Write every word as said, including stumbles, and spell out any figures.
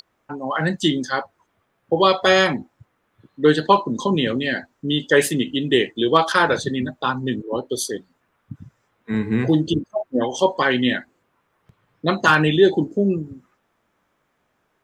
เนาะอันนั้นจริงครับเพราะว่าแป้งโดยเฉพาะกลุ่มข้าวเหนียวเนี่ยมีไกลซิมิกอินเด็กซ์หรือว่าค่าดัชนีน้ำตาล หนึ่งร้อยเปอร์เซ็นต์ คุณกินข้าวเหนียวเข้าไปเนี่ยน้ำตาลในเลือดคุณพุ่ง